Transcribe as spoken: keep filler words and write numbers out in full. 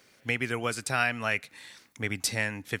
Maybe there was a time like maybe ten,